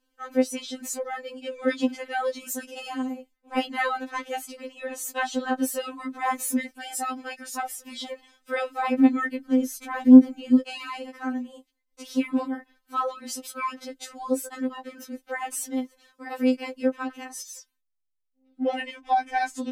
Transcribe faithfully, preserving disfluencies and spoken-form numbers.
Conversations surrounding emerging technologies like A I. Right now on the podcast, you can hear a special episode where Brad Smith lays out Microsoft's vision for a vibrant marketplace driving the new A I economy. To hear more, follow or subscribe to Tools and Weapons with Brad Smith wherever you get your podcasts. Want a new podcast?